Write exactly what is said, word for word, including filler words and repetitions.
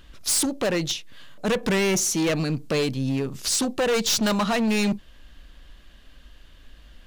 всупереч репресіям імперії, всупереч намаганню